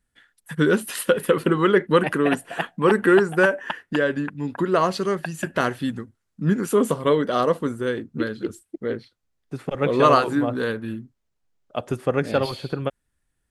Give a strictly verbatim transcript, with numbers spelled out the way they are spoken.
يا اسطى طب انا بقول لك مارك رويز. مارك رويز ده يعني من كل عشرة في ستة عارفينه. مين أسامة صحراوي ده؟ أعرفه إزاي؟ ماشي يا اسطى ماشي. تتفرجش والله على العظيم ما يعني. ما بتتفرجش على ماتشات ماشي.